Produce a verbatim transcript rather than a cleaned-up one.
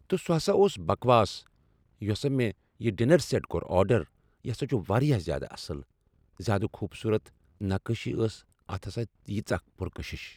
تہٕ سُہ ہسا اوس بکواس یُس ہسا مےٚ یہِ ڈِنر سیٚٹ کوٚر آرڈر یہِ ہسا چھُ واریاہ زیادٕ اصٕل زیادٕ خوٗبصوٗرت نقٲشی ٲس اتھ ہسا ییٖژاہ پُرکٔشش